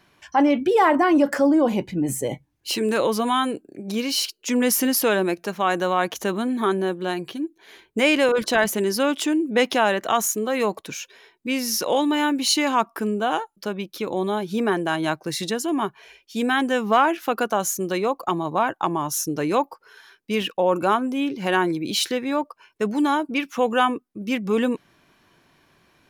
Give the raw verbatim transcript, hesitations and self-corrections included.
Hani bir yerden yakalıyor hepimizi. Şimdi o zaman giriş cümlesini söylemekte fayda var kitabın, Hannah Blank'in. Neyle ölçerseniz ölçün, bekaret aslında yoktur. Biz olmayan bir şey hakkında tabii ki ona himenden yaklaşacağız ama himende var fakat aslında yok, ama var ama aslında yok. Bir organ değil, herhangi bir işlevi yok ve buna bir program, bir bölüm